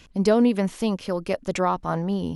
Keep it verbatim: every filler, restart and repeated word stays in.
And don't even think he'll get the drop on me.